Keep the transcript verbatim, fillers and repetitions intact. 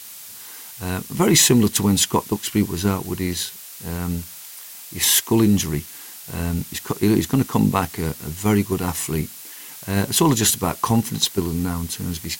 Uh, very similar to when Scott Duxbury was out with his um, his skull injury. Um, he's, he's going to come back a, a very good athlete. Uh, it's all just about confidence building now in terms of his